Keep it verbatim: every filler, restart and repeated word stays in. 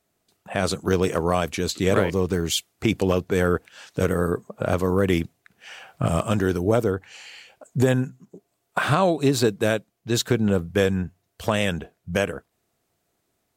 hasn't really arrived just yet, right. although there's people out there that are have already uh, under the weather. Then how is it that this couldn't have been planned better?